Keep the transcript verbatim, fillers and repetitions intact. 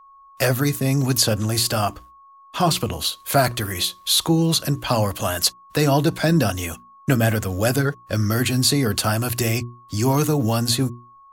everything would suddenly stop. Hospitals, factories, schools, and power plants, they all depend on you. No matter the weather, emergency, or time of day, you're the ones who